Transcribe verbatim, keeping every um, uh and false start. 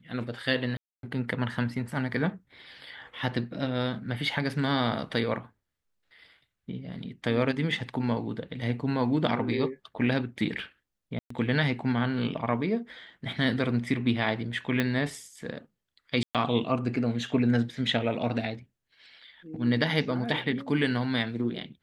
أنا بتخيل إن ممكن كمان خمسين سنة كده هتبقى مفيش حاجة اسمها طيارة. يعني الطيارة دي مش هتكون موجودة، اللي هيكون موجود عربيات يعني كلها بتطير. يعني كلنا هيكون معانا العربية إن احنا نقدر نطير بيها عادي. مش كل الناس عايشة على الأرض كده، ومش كل الناس بتمشي على الأرض عادي. وإن ده مش هيبقى متاح عارف للكل إن هم يعملوه يعني.